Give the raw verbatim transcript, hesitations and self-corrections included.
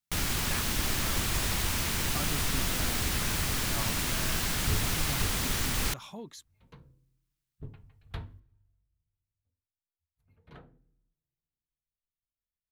It's a hoax.